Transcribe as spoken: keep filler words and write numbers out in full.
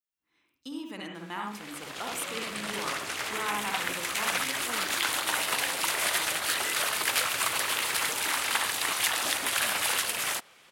Even in the mountains of upstate New York, where I have a cabin,